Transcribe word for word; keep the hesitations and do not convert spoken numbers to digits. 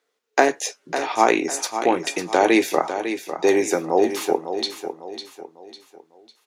At the highest point in Tarifa, there is an old fort.